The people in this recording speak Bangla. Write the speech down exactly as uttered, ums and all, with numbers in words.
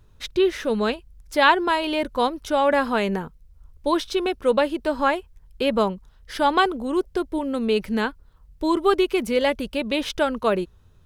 বৃষ্টির সময় চার মাইলের কম চওড়া হয় না, পশ্চিমে প্রবাহিত হয় এবং সমান গুরুত্বপূর্ণ মেঘনা পূর্ব দিকে জেলাটিকে বেষ্টন করে।